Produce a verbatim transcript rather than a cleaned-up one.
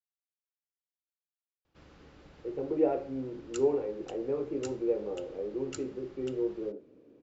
If somebody asks me loan, I, I never say no to them. Uh. I don't say just say no to them.